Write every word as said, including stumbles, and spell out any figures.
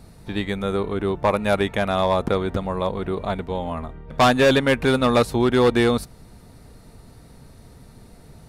ഇരിക്കുന്നത് ഒരു പറഞ്ഞറിയിക്കാനാവാത്ത വിധമുള്ള ഒരു അനുഭവമാണ്. പാഞ്ചാലിമേട്ടിൽ നിന്നുള്ള സൂര്യോദയവും